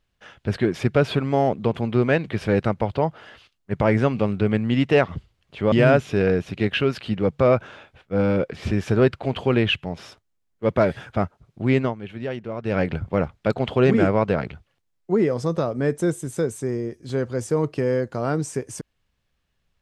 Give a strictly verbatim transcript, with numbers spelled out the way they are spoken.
Parce que c'est pas seulement dans ton domaine que ça va être important, mais par exemple dans le domaine militaire. Tu vois, l'I A, Hmm. c'est c'est quelque chose qui doit pas. Euh, c'est- ça doit être contrôlé, je pense. Tu vois pas. Enfin, oui et non, mais je veux dire, il doit y avoir des règles. Voilà. Pas contrôlé, mais Oui, avoir des règles. oui, on s'entend. Mais tu sais, c'est ça. C'est, j'ai l'impression que quand même, c'est